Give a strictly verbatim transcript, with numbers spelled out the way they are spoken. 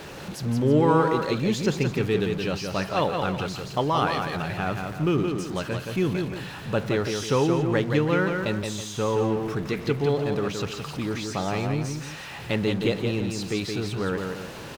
It's more, it, I used to think of it as just like, oh, I'm just alive and I have moods like a human. But they're so regular and so predictable, and there are such clear signs, and they get me in spaces where